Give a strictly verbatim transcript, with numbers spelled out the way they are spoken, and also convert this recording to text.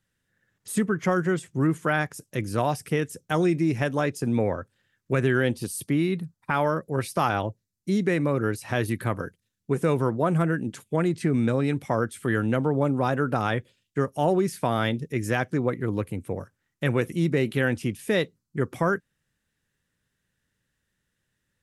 Superchargers, roof racks, exhaust kits, L E D headlights, and more. Whether you're into speed, power, or style, eBay Motors has you covered. With over one hundred twenty-two million parts for your number one ride or die, you'll always find exactly what you're looking for. And with eBay Guaranteed Fit, your part